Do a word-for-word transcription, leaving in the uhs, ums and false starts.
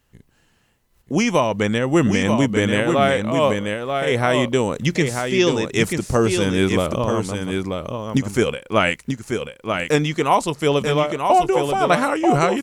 We've all been there. We're men. We've, We've been, been there. We're like, men. Oh, We've been there. Like, hey, how oh, you doing? You can hey, feel it if the person is like, the person is like, oh, you can feel that. Like, you can feel that. Like, and you can also feel if they're like, you can also feel if they're like, how are you? How you?